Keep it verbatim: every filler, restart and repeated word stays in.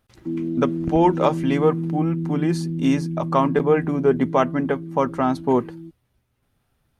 The Port of Liverpool Police is accountable to the Department for Transport.